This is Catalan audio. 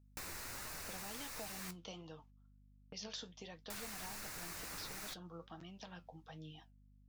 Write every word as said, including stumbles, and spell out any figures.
Treballa per a Nintendo, és el subdirector general de planificació i desenvolupament de la companyia.